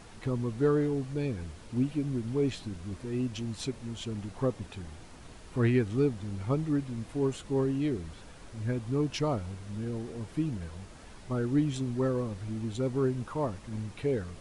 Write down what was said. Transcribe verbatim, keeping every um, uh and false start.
become a very old man, weakened and wasted with age and sickness and decrepitude. For he had lived an hundred and fourscore years, and had no child, male or female, by reason whereof he was ever in cart and care